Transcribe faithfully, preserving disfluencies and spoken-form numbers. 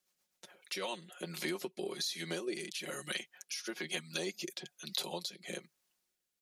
John and the other boys humiliate Jeremy, stripping him naked and taunting him.